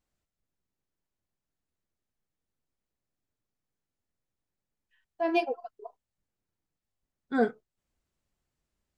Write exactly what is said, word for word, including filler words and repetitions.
但那个，嗯，